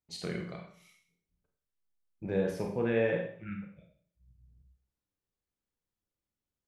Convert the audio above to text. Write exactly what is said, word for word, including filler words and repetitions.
地というか。で、そこで、なんか